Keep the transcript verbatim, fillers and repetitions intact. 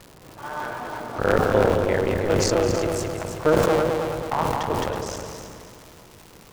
Purple, here we go. So it's purple octopus.